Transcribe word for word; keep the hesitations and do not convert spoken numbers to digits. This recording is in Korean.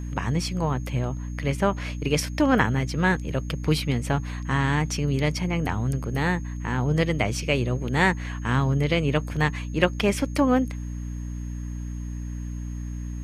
많으신 것 같아요. 그래서 이렇게 소통은 안 하지만 이렇게 보시면서 아 지금 이런 찬양 나오는구나, 아 오늘은 날씨가 이러구나, 아 오늘은 이렇구나, 이렇게 소통은